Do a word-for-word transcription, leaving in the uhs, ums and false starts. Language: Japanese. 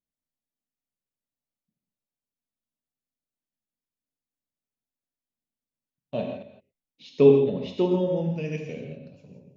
はい。人もう人の問題ですよね、なんかその